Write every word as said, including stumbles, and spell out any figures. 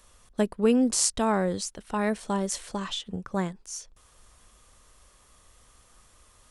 Like winged stars, the fireflies flash and glance.